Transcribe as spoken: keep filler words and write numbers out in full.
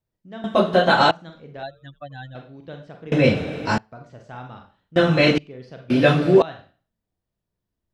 ng pagtataas ng edad ng pananagutan sa krimen at pagsasama ng Medicare sa bilangguan.